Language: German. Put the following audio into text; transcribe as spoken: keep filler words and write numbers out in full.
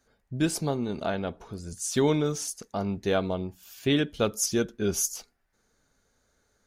bis man in einer Position ist, an der man fehlplatziert ist.